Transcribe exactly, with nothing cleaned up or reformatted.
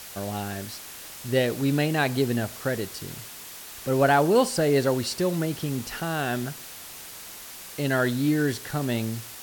our lives that we may not give enough credit to. But what I will say is, are we still making time in our years coming